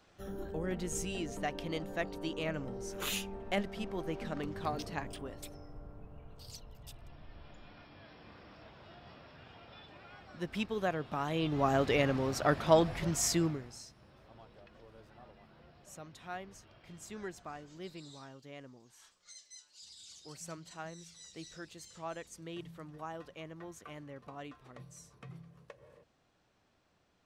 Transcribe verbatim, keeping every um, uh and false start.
or a disease that can infect the animals and people they come in contact with. The people that are buying wild animals are called consumers. Sometimes, consumers buy living wild animals. Or sometimes, they purchase products made from wild animals and their body parts.